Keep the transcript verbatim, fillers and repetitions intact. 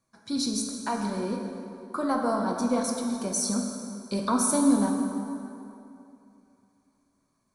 Pigiste agréé, collabore à diverses publications et enseigne la